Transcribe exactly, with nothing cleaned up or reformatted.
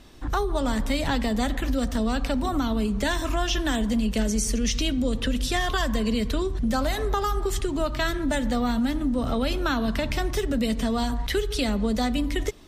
ئەو وڵاتەی ئاگادار کردووەتەوە کە بۆ ماوەی دە ڕۆژ ناردنی گازی سروشتی بۆ تورکیا ڕادەگرێت و دەڵێن بەڵام گفتوگۆکان بەردەوامن بۆ ئەوەی ماوەکە کەمتر ببێتەوە. تورکیا بۆ دابینکردن